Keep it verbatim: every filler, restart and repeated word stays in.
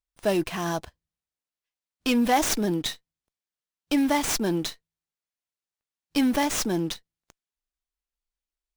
Vocab. Investment, investment, investment.